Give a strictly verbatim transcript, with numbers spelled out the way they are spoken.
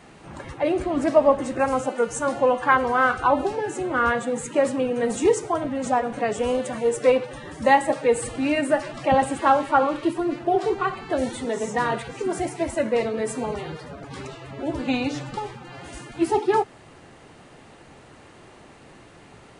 Inclusive, eu vou pedir para a nossa produção colocar no ar algumas imagens que as meninas disponibilizaram para a gente a respeito dessa pesquisa, que elas estavam falando que foi um pouco impactante, não é verdade? O que vocês perceberam nesse momento? O risco. Isso aqui é o